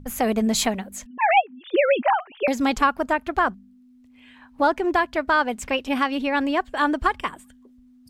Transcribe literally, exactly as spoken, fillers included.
episode in the show notes. Here's my talk with Doctor Bob. Welcome, Doctor Bob. It's great to have you here on the up, on the podcast.